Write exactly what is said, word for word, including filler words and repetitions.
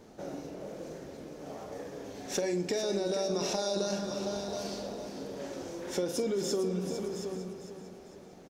فإن كان لا محالة فثلث